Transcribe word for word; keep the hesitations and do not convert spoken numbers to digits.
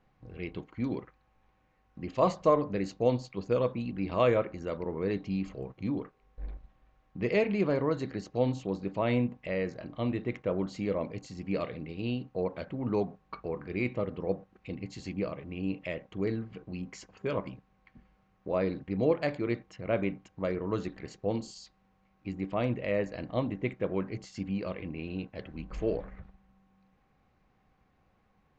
rate of cure. The faster the response to therapy, the higher is the probability for cure. The early virologic response was defined as an undetectable serum H C V R N A or a two log or greater drop in H C V R N A at twelve weeks of therapy, while the more accurate rapid virologic response is defined as an undetectable H C V R N A at week four.